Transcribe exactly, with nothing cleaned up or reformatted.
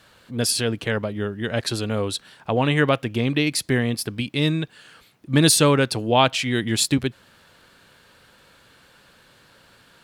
necessarily care about your, your X's and O's. I want to hear about the game day experience, to be in Minnesota, to watch your, your stupid